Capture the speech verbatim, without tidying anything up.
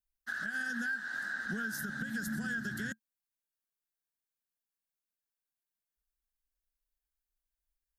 And that was the biggest play of the game.